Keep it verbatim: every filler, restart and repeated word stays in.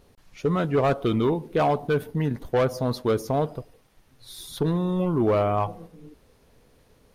Chemin du Ratonneau, quarante-neuf mille trois cent soixante Son-Loire